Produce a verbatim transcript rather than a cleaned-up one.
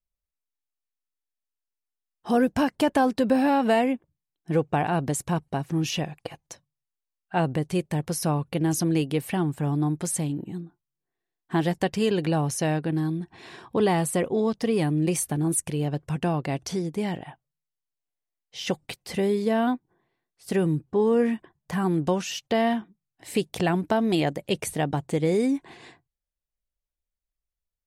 Har du packat allt du behöver? Ropar Abbes pappa från köket. Abbe tittar på sakerna som ligger framför honom på sängen. Han rättar till glasögonen och läser återigen listan han skrev ett par dagar tidigare. Tjocktröja, strumpor, tandborste, ficklampa med extra batteri.